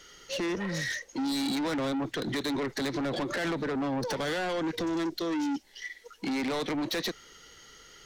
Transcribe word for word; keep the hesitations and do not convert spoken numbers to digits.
Y, y bueno, hemos, yo tengo el teléfono de Juan Carlos, pero no está apagado en estos momentos, y, y los otros muchachos